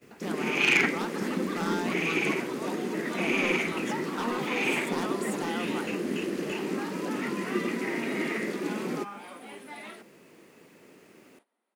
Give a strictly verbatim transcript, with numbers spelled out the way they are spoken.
Tell out brought to you by powerful saddle style life.